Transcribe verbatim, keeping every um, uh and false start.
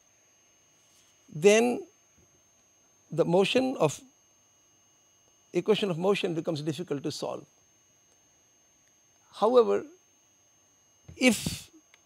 then the motion of equation of motion becomes difficult to solve. However, if